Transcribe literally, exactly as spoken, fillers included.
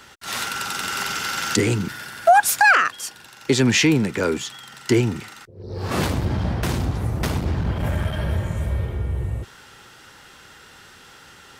Ding. What's that? It's a machine that goes ding.